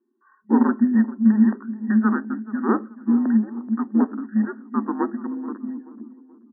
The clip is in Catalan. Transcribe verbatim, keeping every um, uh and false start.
Els requisits mínims és haver gestionat un mínim de quatre files de temàtica monarquista.